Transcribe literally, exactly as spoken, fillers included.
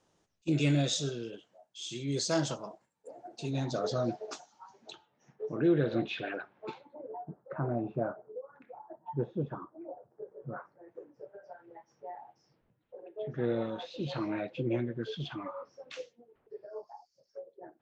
今天呢是十一月三十号，今天早上我六点钟起来了，看了一下这个市场，是吧？这个市场呢，今天这个市场啊，